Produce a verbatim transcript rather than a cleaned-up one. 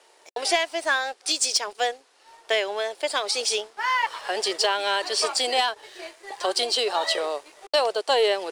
我们现在非常积极抢分，对我们非常有信心。很紧张啊，就是尽量投进去好球。对我的队员，我